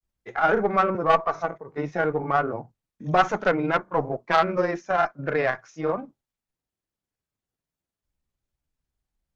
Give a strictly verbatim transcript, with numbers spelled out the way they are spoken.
algo malo me va a pasar porque hice algo malo, vas a terminar provocando esa reacción